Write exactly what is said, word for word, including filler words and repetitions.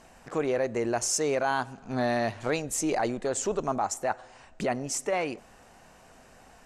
Corriere della Sera, eh, Renzi aiuti al Sud, ma basta piagnistei.